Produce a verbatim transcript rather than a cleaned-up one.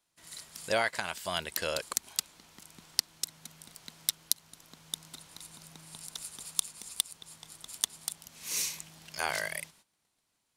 They are kind of fun to cook. Alright.